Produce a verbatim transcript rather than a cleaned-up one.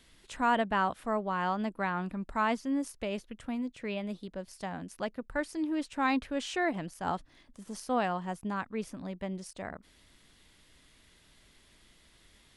trod about for a while on the ground comprised in the space between the tree and the heap of stones, like a person who is trying to assure himself that the soil has not recently been disturbed.